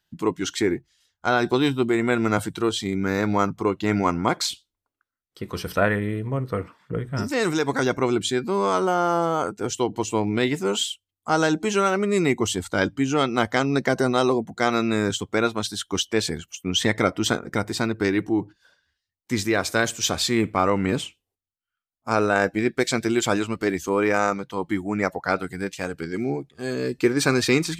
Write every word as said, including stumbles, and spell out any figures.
Pro, ποιος ξέρει. Αλλά υποτίθεται τον περιμένουμε να φυτρώσει με εμ ουάν Pro και εμ ουάν Max. Και είκοσι επτά monitor, λογικά. Δεν βλέπω κάποια πρόβλεψη εδώ, αλλά στο, στο μέγεθος. Αλλά ελπίζω να μην είναι είκοσι επτά. Ελπίζω να κάνουν κάτι ανάλογο που κάνανε στο πέρασμα στις είκοσι τέσσερα. Που στην ουσία κρατούσαν, κρατήσανε περίπου τις διαστάσεις του σασί παρόμοιες. Αλλά επειδή παίξαν τελείως αλλιώς με περιθώρια, με το πηγούνι από κάτω και τέτοια, ρε παιδί μου, ε, κερδίσανε σε ίντσες